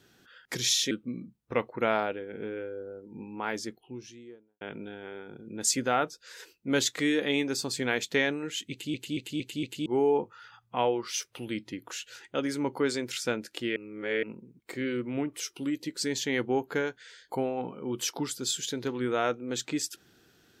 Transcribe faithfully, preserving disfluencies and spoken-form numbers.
crescer, procurar uh, mais ecologia na, na, na cidade, mas que ainda são sinais tenues e que aqui, aqui, aqui, aqui chegou aos políticos. Ele diz uma coisa interessante, que é que muitos políticos enchem a boca com o discurso da sustentabilidade, mas que isso